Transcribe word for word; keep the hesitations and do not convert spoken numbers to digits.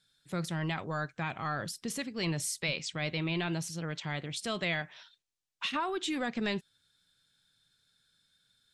folks on our network that are specifically in this space, right? They may not necessarily retire. They're still there. How would you recommend